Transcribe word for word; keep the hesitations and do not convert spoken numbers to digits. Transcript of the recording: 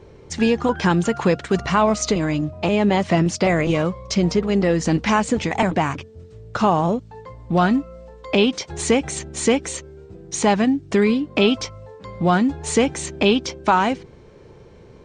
This vehicle comes equipped with power steering, A M F M stereo, tinted windows and passenger airbag. Call one eight six six, seven three eight, one six eight five.